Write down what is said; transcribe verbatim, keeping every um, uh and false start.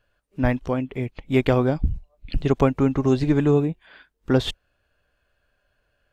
nine point eight, ये क्या हो गया जीरो पॉइंट टू इंटू रोजी की वैल्यू होगी प्लस